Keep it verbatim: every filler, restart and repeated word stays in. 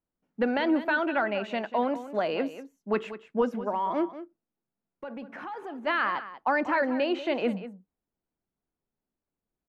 The men who founded our nation owned slaves, which was wrong. But because of that, our entire nation is